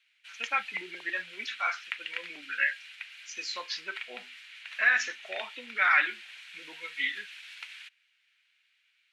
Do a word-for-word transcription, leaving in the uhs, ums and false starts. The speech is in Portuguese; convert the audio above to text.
Você sabe que o bougainville é muito fácil de fazer uma muda, né? Você só precisa cortar. É, você corta um galho no bougainville.